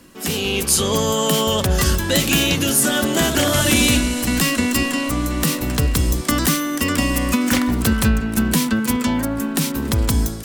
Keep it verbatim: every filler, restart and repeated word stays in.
تو بگی دوستم نداری